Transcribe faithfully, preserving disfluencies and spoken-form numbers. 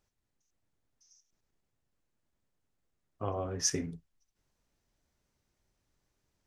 Ay, sí.